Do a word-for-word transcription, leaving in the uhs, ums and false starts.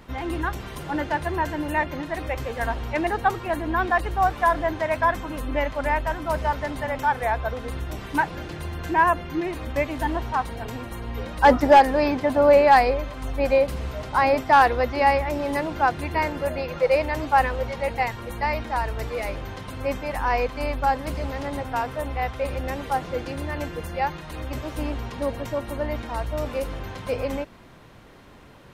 लेंगी ना उन्हें तक मैं तेन लैके नहीं तेरे पेके जाना। ये मेरे धमकियां दिना होंगे कि दो चार दिन तेरे घर कुड़ी मेरे को रहा करूँ, दो चार दिन तेरे घर रहा करूँगी। मैं मैं अपनी बेटी का ना साथ करनी। अज गल हुई जो ये आए सवेरे आए चार बजे आए, अं इन्होंने काफ़ी टाइम तो देखते रहे, इन्होंने बारह बजे का टाइम दिता, ये चार बजे आए तो फिर आए तो बाद में इन्होंने निकाह करन लग पे। इन्होंने पास्टर जी उन्होंने पूछा कि तुम दुख सुख वाले साथ हो गए तो इन्हें